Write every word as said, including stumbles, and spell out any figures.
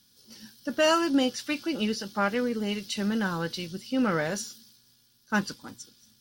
The ballad makes frequent use of party-related terminology with humorous consequences.